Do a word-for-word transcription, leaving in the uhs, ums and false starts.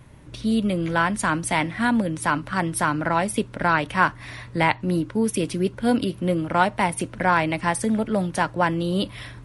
ที่ หนึ่งล้านสามแสนห้าหมื่นสามพันสามร้อยสิบ รายค่ะและมีผู้เสียชีวิตเพิ่มอีกหนึ่งร้อยแปดสิบรายนะคะซึ่งลดลงจากวันนี้